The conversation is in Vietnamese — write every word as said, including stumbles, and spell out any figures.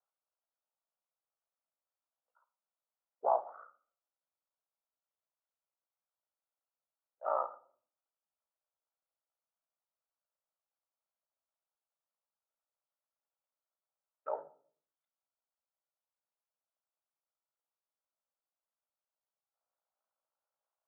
Wow. À. Đúng.